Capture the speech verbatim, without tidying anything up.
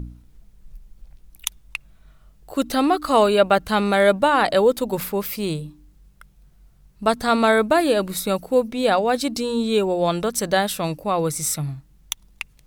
Kutamako ya Batamareba e wotogofo fie. Batamareba ye abusuakuo bi a wagye din yie wo won dottedan hwonko a wasisi ho.